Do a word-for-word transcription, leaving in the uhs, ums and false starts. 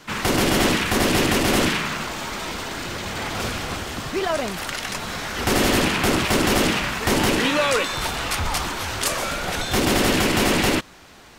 Reloading. Reloading.